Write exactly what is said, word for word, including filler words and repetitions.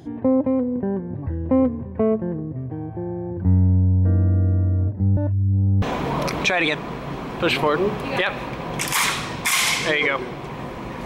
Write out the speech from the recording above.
Try it again. Push forward. Yep. There you go.